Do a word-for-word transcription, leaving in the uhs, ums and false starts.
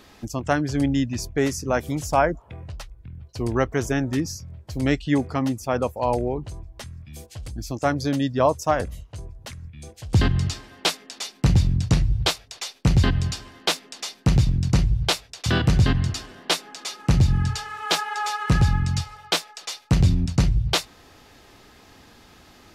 And sometimes we need this space like inside to represent this, to make you come inside of our world. And sometimes you need the outside.